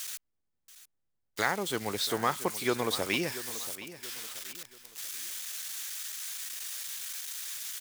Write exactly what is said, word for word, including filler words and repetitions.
Claro, se molestó más porque yo no lo sabía.